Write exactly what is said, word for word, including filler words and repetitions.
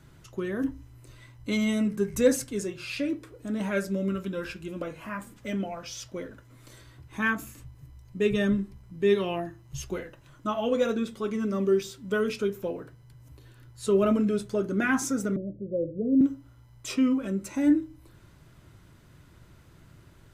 squared. And the disk is a shape, and it has moment of inertia given by half mr squared. Half big M, big R squared. Now all we got to do is plug in the numbers, very straightforward. So what I'm going to do is plug the masses. The masses are one, two, and ten.